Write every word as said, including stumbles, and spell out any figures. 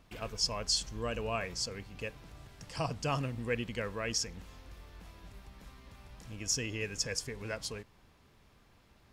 the other side straight away so we could get the car done and ready to go racing. You can see here the test fit was absolutely